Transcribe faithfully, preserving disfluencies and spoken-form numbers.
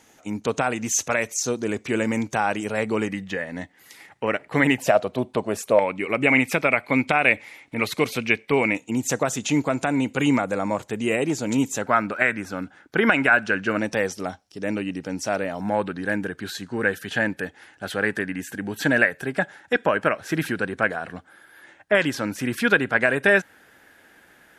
in totale disprezzo delle più elementari regole di igiene. Ora, come è iniziato tutto questo odio? Lo abbiamo iniziato a raccontare nello scorso gettone, inizia quasi cinquanta anni prima della morte di Edison, inizia quando Edison prima ingaggia il giovane Tesla, chiedendogli di pensare a un modo di rendere più sicura e efficiente la sua rete di distribuzione elettrica, e poi però si rifiuta di pagarlo. Edison si rifiuta di pagare Tesla,